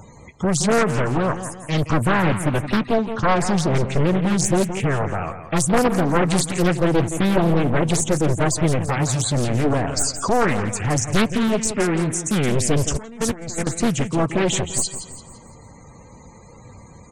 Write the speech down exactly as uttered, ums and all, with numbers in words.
preserve their wealth, and provide for the people, causes, and communities they care about. As one of the largest integrated fee-only registered investment advisors in the U S, Corient has deeply experienced teams in twenty strategic locations.